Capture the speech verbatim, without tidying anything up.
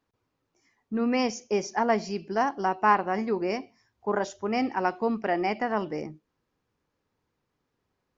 Només és elegible la part del lloguer corresponent a la compra neta del bé.